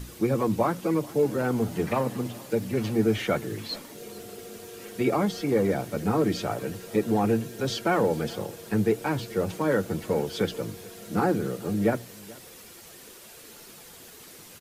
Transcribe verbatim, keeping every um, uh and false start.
we have embarked on a program of development that gives me the shudders. The R C A F had now decided it wanted the Sparrow missile and the Astra fire control system. Neither of them yet